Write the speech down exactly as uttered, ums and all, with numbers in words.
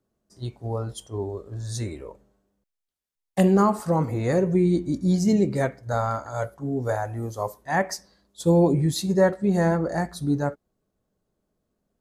equals to zero. And now from here we easily get the uh, two values of x. So you see that we have x be the